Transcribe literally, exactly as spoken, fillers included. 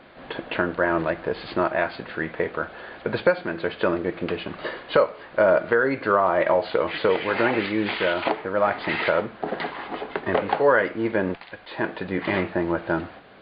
t turn brown like this. It's not acid-free paper. But the specimens are still in good condition. So, uh, very dry also. So we're going to use uh, the relaxing tub. And before I even attempt to do anything with them,